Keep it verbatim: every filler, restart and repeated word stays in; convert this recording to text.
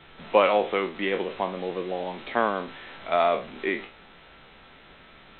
but also be able to fund them over the long term. Uh, it,